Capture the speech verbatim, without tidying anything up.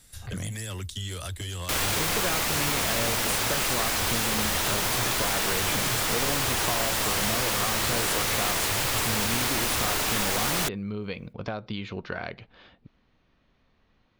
Un webinaire qui accueillera. Think about me as a special opportunity of collaboration. We're the ones who call for remote or on-site workshops and immediately start the team aligned and moving without the usual drag.